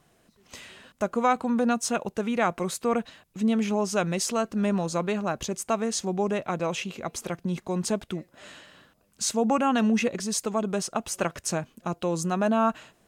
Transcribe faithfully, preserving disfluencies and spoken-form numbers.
Taková kombinace otevírá prostor, v němž lze myslet mimo zaběhlé představy svobody a dalších abstraktních konceptů. Svoboda nemůže existovat bez abstrakce, a to znamená,